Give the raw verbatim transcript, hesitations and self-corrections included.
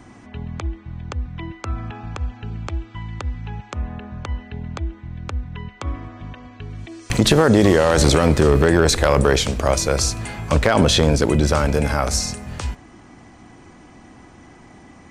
Each of our D D Rs is run through a rigorous calibration process on C A L machines that we designed in-house.